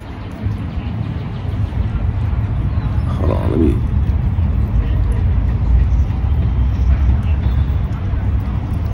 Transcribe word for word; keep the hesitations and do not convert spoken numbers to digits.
Hold on, let me.